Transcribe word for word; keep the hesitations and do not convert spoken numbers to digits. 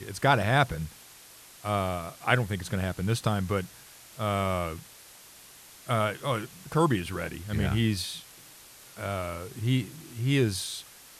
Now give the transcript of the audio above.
It's got to happen. Uh, I don't think it's going to happen this time, but uh, uh, oh, Kirby is ready. I mean, yeah. he's uh, he he is